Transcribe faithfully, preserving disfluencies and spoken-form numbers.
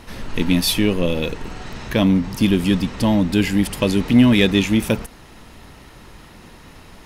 Et bien sûr, euh, comme dit le vieux dicton, deux juifs, trois opinions, il y a des juifs